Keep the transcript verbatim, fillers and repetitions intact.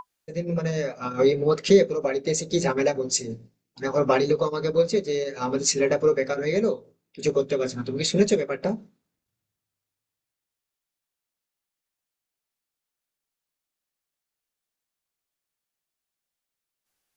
সেদিন মানে আহ, ওই মদ খেয়ে পুরো বাড়িতে এসে কি ঝামেলা করছে। মানে ওর বাড়ির লোক আমাকে বলছে যে আমাদের ছেলেটা পুরো বেকার হয়ে গেল, কিছু করতে পারছে না। তুমি কি শুনেছো ব্যাপারটা?